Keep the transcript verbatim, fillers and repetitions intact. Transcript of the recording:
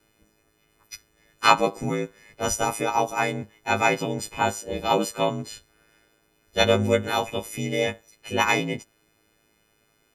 Aber cool, dass dafür auch ein Erweiterungspass äh, rauskommt. Ja, dann wurden auch noch viele kleine